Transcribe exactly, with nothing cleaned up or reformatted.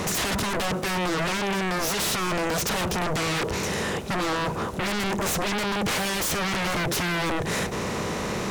He's talking about being a lonely musician, and he's talking about, you know, women, this women in Paris who are into, and